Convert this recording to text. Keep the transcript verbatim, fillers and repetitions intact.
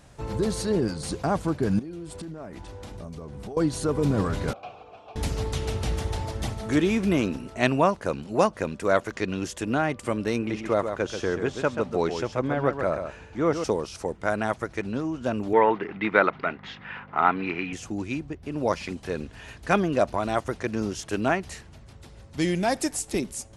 This is Africa News Tonight on the Voice of America. Good evening and welcome. Welcome to Africa News Tonight from the English to Africa service of the Voice of America, your source for Pan-African news and world developments. I'm Yehis Huhib in Washington. Coming up on Africa News Tonight, the United States